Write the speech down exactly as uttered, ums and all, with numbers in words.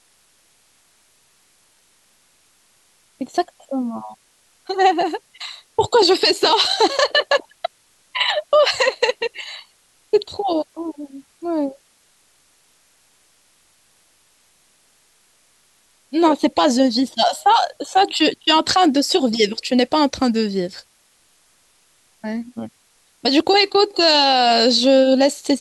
Exactement. Pourquoi je fais ça? C'est trop. Ouais. Non, c'est pas une vie, ça. Ça, ça tu, tu es en train de survivre. Tu n'es pas en train de vivre. Ouais, ouais. Bah, du coup, écoute, euh, je laisse